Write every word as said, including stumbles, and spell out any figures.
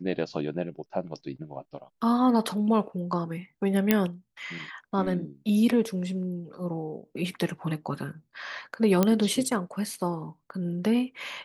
내려서 연애를 못하는 것도 있는 것 같더라고. 아, 나 정말 공감해. 왜냐면 음, 나는 음, 일을 중심으로 이십 대를 보냈거든. 근데 연애도 그치. 쉬지 않고 했어. 근데